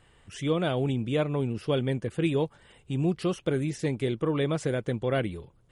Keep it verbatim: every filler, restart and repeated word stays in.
a un invierno inusualmente frío y muchos predicen que el problema será temporario.